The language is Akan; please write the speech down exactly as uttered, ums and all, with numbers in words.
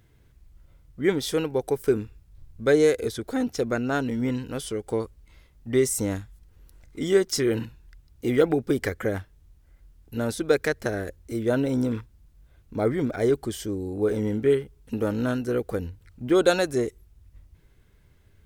Wiemhyɛn no bɔkɔ fam bɛyɛ asukwankyɛ baanan nwin ne sorokɔ duasia. Iyi ekyir no, ewia bopue kakra, na nsu bɛkata ewia no enyim ma wim ayɛ kusuu wɔ ewimber dɔnnan dze rokɔ no. Deodar no dze